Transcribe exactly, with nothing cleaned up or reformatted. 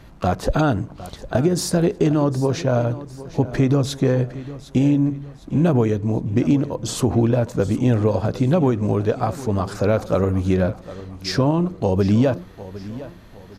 قطعاً اگر سر عناد باشد خب پیداست که این نباید به این سهولت و به این راحتی نباید مورد عفو و مغفرت قرار بگیرد، چون قابلیت